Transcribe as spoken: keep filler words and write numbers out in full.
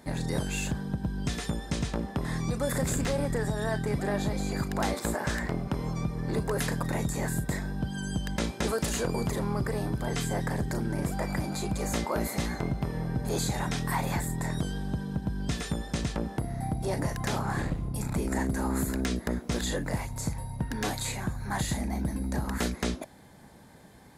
ждешь. Любовь как сигареты, зажатые в дрожащих пальцах. Любовь как протест. И вот уже утром мы греем пальцы о картонные стаканчики с кофе. Вечером арест. Я готова, и ты готов поджигать ночью машины ментов.